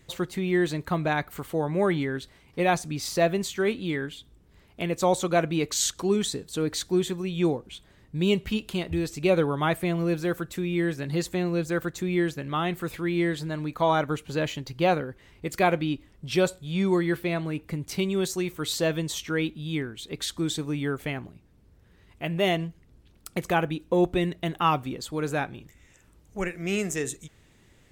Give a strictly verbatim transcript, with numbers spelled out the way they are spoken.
for two years and come back for four more years. It has to be seven straight years, and it's also got to be exclusive, so exclusively yours. Me and Pete can't do this together where my family lives there for two years, then his family lives there for two years, then mine for three years, and then we call adverse possession together. It's got to be just you or your family continuously for seven straight years, exclusively your family. And then it's got to be open and obvious. What does that mean? What it means is